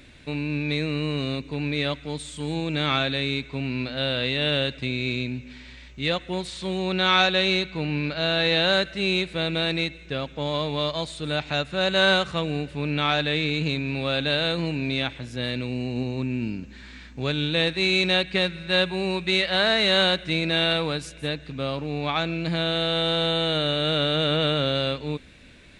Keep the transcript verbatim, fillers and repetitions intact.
منكم يقصون عليكم آياتي يقصون عليكم آياتي فمن اتقى وأصلح فلا خوف عليهم ولا هم يحزنون والذين كذبوا بآياتنا واستكبروا عنها